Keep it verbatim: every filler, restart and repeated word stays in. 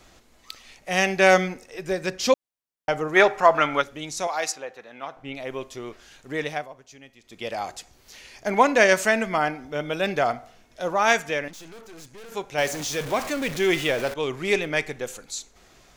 And um, the, the children have a real problem with being so isolated and not being able to really have opportunities to get out. And one day a friend of mine, uh, Melinda, arrived there and she looked at this beautiful place and she said, what can we do here that will really make a difference?